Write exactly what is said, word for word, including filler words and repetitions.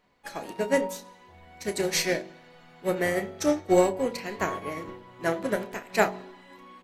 考一个问题，这就是我们中国共产党人能不能打仗？